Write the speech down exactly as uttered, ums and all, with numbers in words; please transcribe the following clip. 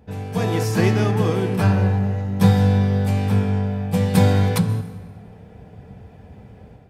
When you say the word mine.